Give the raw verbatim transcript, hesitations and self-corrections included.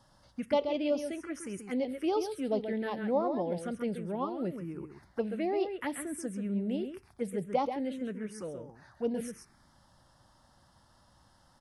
You've got idiosyncrasies, and it feels to you like you're not normal or something's wrong with you. The very essence of unique is the definition of your soul. When the